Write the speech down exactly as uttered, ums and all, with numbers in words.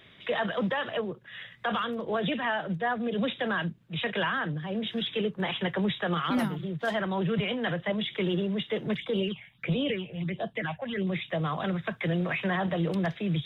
قدام طبعا واجبها قدام المجتمع بشكل عام. هاي مش مشكلتنا احنا كمجتمع عربي، هي ظاهرة موجودة عندنا، بس هاي مشكلة هي مشكلة كبيرة وبتأثر على كل المجتمع. وانا بفكر انه احنا هذا اللي قمنا فيه